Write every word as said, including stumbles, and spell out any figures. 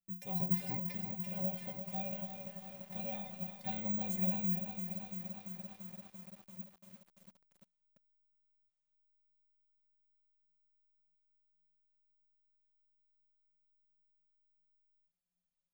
todo mi enfoque trabaja para, para algo más grande.